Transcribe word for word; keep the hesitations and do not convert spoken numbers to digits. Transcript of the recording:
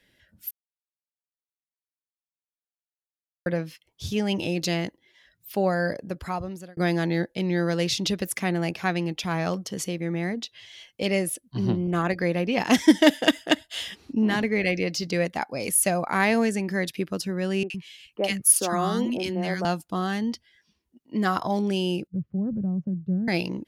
sort of healing agent for the problems that are going on in your, in your relationship. It's kind of like having a child to save your marriage. It is mm-hmm. not a great idea. Not a great idea to do it that way. So I always encourage people to really get, get strong in their love bond, not only before, but also during